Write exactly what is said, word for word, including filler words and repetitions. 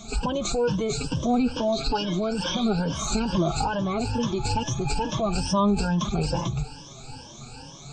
twenty-four bit forty-four point one kilohertz sampler automatically detects the tempo of a song during playback.